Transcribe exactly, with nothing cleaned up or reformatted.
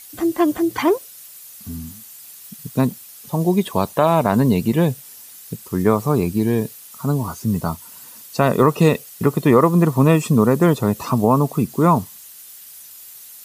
팡팡팡팡? 음, 그러니까 선곡이 좋았다라는 얘기를 돌려서 얘기를 하는 것 같습니다. 자, 이렇게 이렇게 또 여러분들이 보내주신 노래들 저희 다 모아놓고 있고요.